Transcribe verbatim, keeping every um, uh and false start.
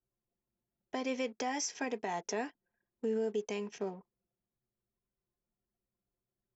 But if it does for the better, we will be thankful.